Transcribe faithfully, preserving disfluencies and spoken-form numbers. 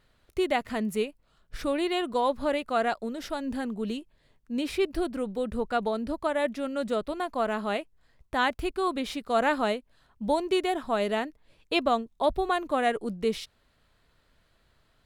তিনি দেখান যে শরীরের গহ্বরে করা অনুসন্ধানগুলি নিষিদ্ধ দ্রব্য ঢোকা বন্ধ করার জন্য যত না করা হয়, তার থেকেও বেশি করা হয় বন্দীদের হয়রান এবং অপমান করার উদ্দেশ্যে।